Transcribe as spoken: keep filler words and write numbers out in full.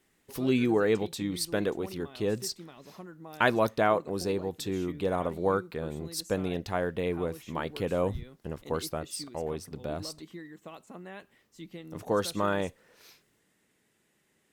Hopefully you were able to spend it with your kids. I lucked out and was able to get out of work and spend the entire day with my kiddo, and of course that's always the best. Of course, my